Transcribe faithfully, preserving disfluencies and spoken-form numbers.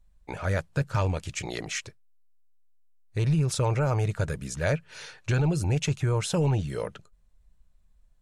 Hayatta kalmak için yemişti. elli yıl sonra Amerika'da bizler, canımız ne çekiyorsa onu yiyorduk.